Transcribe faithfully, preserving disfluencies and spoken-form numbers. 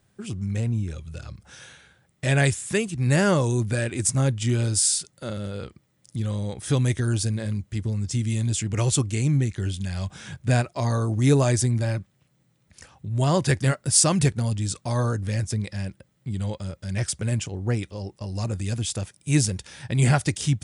There's many of them. And I think now that it's not just, uh, you know, filmmakers and, and people in the T V industry, but also game makers now that are realizing that while techn- some technologies are advancing at, you know, a, an exponential rate, a, a lot of the other stuff isn't. And you have to keep